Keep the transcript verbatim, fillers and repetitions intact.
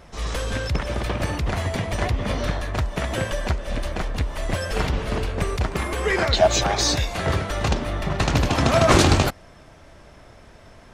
Capturing C.